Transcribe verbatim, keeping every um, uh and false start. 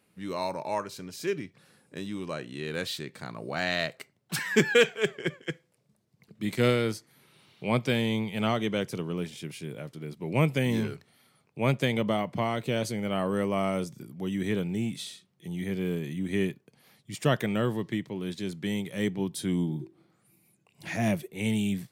view all the artists in the city, and you were like, yeah, that shit kind of whack. Because one thing, and I'll get back to the relationship shit after this, but one thing, yeah. one thing about podcasting that I realized where you hit a niche and you hit a, you hit, you strike a nerve with people is just being able to have any